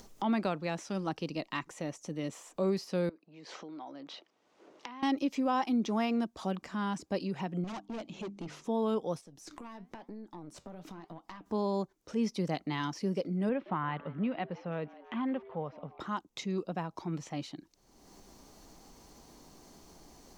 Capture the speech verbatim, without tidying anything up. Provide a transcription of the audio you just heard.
Oh my God, we are so lucky to get access to this oh so useful knowledge. And if you are enjoying the podcast, but you have not yet hit the follow or subscribe button on Spotify or Apple, please do that now so you'll get notified of new episodes and, of course, of part two of our conversation.